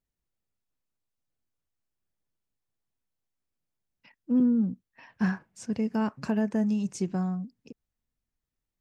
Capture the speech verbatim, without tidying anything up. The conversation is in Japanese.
うん。あ、それが体に一番